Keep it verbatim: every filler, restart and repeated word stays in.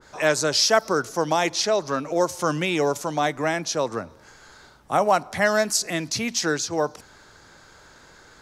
as a shepherd for my children or for me or for my grandchildren. I want parents and teachers who are